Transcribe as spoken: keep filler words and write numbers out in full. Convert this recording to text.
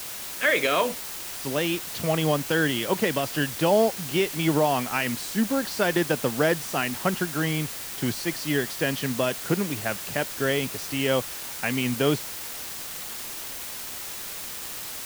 There you go. Slate twenty-one thirty. Okay, Buster, don't get me wrong. I am super excited that the Reds signed Hunter Green to a six-year extension, but couldn't we have kept Gray and Castillo? I mean, those